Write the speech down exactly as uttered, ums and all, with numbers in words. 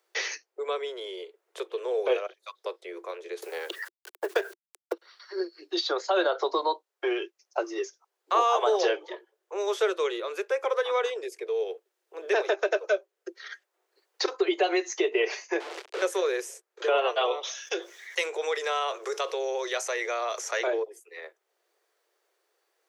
うまみにちょっと脳をやられちゃったっていう感じですね。一種のサウナ整ってる感じですか？ああ、もうもうおっしゃる通り、あの絶対体に悪いんですけど、でもちょっと痛めつけてそうです。でもあのてんこ盛りな豚と野菜が最高ですね。